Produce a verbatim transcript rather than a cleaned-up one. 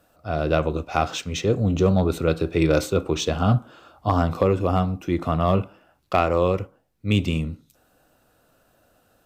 در واقع پخش میشه، اونجا ما به صورت پیوسته پشت هم آهنگ‌ها رو تو هم توی کانال قرار میدیم.